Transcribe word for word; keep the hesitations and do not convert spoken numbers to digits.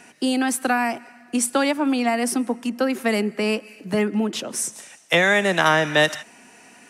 Y nuestra historia familiar es un poquito diferente de muchos. Aaron and I met